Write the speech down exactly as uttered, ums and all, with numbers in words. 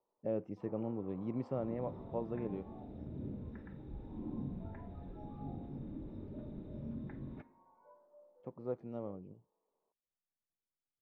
Evet, Instagram'dan dolayı. yirmi saniye fazla geliyor. Çok güzel filmler var hocam.